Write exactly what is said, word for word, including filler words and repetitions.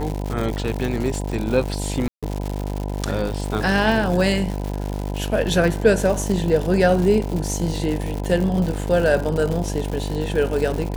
euh, que j'avais bien aimé, c'était Love Simon. Euh, un... Ah ouais. Je crois, j'arrive plus à savoir si je l'ai regardé ou si j'ai vu tellement de fois la bande-annonce et je me suis dit je vais le regarder que